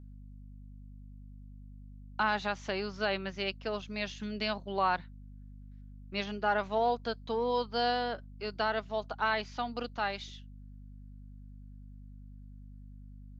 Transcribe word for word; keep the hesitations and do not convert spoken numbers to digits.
Ah, já sei, usei, mas é aqueles mesmo de enrolar. Mesmo dar a volta toda, eu dar a volta. Ai, são brutais.